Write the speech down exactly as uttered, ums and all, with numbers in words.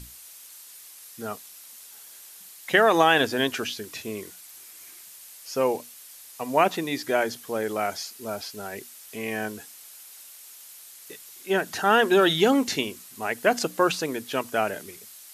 Now, Carolina is an interesting team. So I'm watching these guys play last last night, and you know, time they're a young team, Mike. That's the first thing that jumped out at me.